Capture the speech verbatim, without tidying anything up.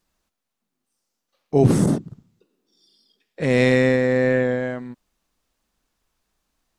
Uf. Eh,